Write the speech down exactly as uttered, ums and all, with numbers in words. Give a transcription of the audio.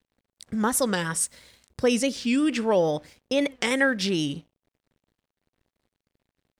muscle mass plays a huge role in energy.